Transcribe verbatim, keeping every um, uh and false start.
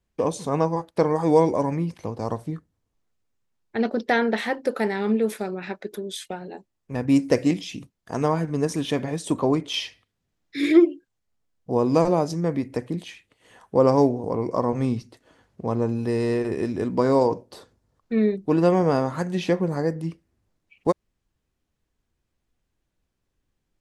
اصلا انا اكتر واحد ورا القراميط لو تعرفيه. انا كنت عند حد وكان عامله فما حبيتهوش فعلا. ما بيتاكلش. انا واحد من الناس اللي شايف بحسه كاوتش. والله العظيم ما بيتاكلش. ولا هو ولا القراميط ولا ال- ال- البياض. امم. كل ده ما ما حدش ياكل الحاجات دي.